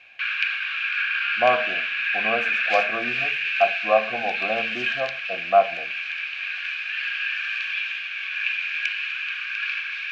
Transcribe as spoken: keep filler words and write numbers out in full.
Martin, uno de sus cuatro hijos, actúa como Glenn Bishop en Mad Men.